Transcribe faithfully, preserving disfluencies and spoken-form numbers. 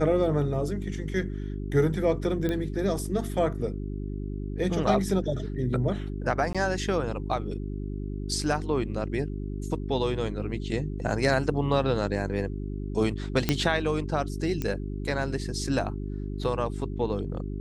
karar vermen lazım ki çünkü görüntü ve aktarım dinamikleri aslında farklı. En çok Hı, abi. hangisine daha çok ilgin var? Ya ben genelde şey oynarım abi. Silahlı oyunlar bir. Futbol oyun oynarım iki. Yani genelde bunlar döner yani benim oyun. Böyle hikayeli oyun tarzı değil de genelde işte silah. Sonra futbol oyunu.